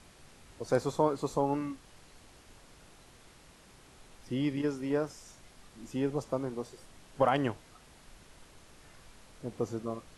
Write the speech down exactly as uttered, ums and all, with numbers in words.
O sea, esos son, esos son, sí, diez días, sí es bastante, entonces, por año. Entonces, no.